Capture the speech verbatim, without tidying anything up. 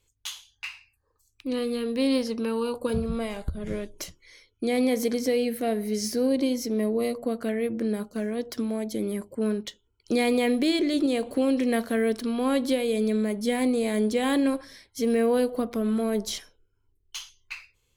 Nyanya mbili zimewekwa nyuma ya karoti. Nyanya zilizoiva vizuri zimewekwa karibu na karoti moja nyekundu. Nyanya mbili nyekundu na karoti moja yenye majani ya njano zimewekwa pamoja.